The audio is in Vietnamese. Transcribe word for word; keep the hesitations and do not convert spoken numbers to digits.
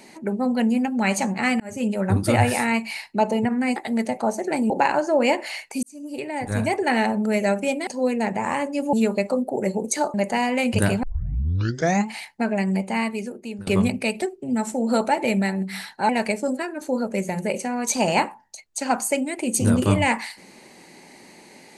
đúng không? Gần như năm ngoái chẳng ai nói gì nhiều lắm Đúng về rồi. a i, mà tới năm nay người ta có rất là nhiều bão rồi á. Thì chị nghĩ là thứ Dạ, nhất là người giáo viên á thôi là đã như vô nhiều cái công cụ để hỗ trợ người ta lên cái kế dạ, hoạch ra, hoặc là người ta ví dụ tìm dạ kiếm vâng, những cái thức nó phù hợp á để mà ờ, là cái phương pháp nó phù hợp để giảng dạy cho trẻ á, cho học sinh á, thì chị dạ nghĩ vâng, là